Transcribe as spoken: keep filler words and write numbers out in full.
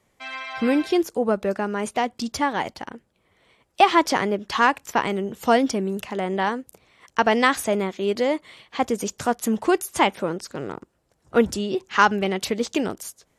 Münchens Oberbürgermeister Dieter Reiter. Er hatte an dem Tag zwar einen vollen Terminkalender, aber nach seiner Rede hatte sich trotzdem kurz Zeit für uns genommen. Und die haben wir natürlich genutzt.